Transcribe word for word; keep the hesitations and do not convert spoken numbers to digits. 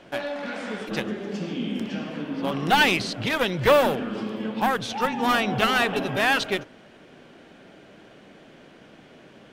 So nice give and go. Hard straight line dive to the basket.